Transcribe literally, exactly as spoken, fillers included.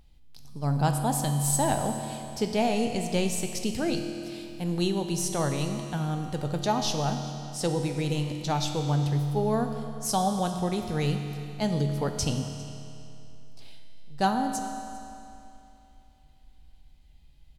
Learn God's lessons. So today is day sixty-three, and we will be starting um, the book of Joshua. So we'll be reading Joshua one through four, Psalm one forty-three, and Luke fourteen. God's